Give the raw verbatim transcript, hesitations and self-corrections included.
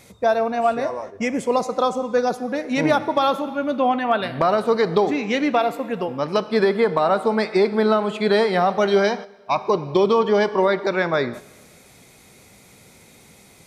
प्यारे होने वाले हैं। ये भी सोलह सत्रह सौ रुपए का सूट है, ये भी आपको बारह सौ रुपए में दो होने वाले हैं। बारह सौ के दो जी, ये भी बारह सौ के दो। मतलब कि देखिए बारह सौ में एक मिलना मुश्किल है, यहाँ पर जो है आपको दो दो जो है प्रोवाइड कर रहे हैं भाई।